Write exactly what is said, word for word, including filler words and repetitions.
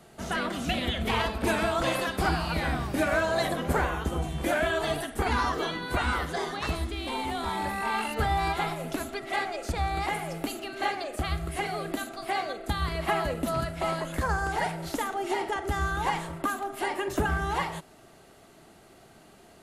That girl is a problem. Girl is a problem. Girl is a problem. Problem. Wasted on sweat, dripping down the chest, thinking about the tattoo, knuckles on the thigh. Boy, boy, boy. Cold shower you got now. Power to control.